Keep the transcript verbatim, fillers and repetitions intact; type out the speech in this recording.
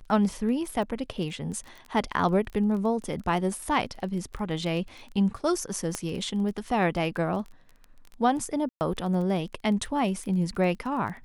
On three separate occasions had Albert been revolted by the sight of his protégé in close association with the Faraday girl, once in a boat on the lake and twice in his grey car.